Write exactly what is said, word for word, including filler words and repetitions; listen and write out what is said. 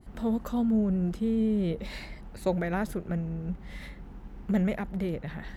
เพราะว่าข้อมูลที่ส่งไปล่าสุดมันมันไม่อัปเดตอะค่ะ